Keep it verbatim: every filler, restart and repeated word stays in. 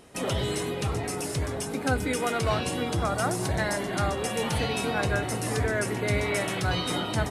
Because we want to launch new products and uh, we've been sitting behind our computer every day and like have